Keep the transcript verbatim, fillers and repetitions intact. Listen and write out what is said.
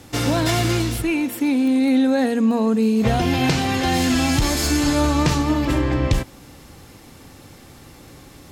Fue difícil ver morir a la emoción.